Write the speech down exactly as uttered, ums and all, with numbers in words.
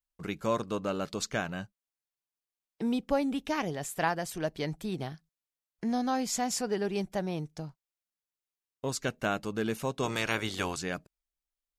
Ricordo dalla Toscana? Mi può indicare la strada sulla piantina? Non ho il senso dell'orientamento. Ho scattato delle foto meravigliose.